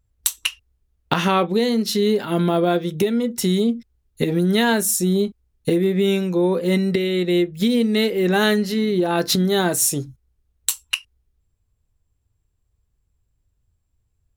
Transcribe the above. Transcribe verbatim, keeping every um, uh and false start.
ahabw'enki amababi g'emiti, ebinyaatsi, ebibingo, endeere byine erangi ya kinyaatsi.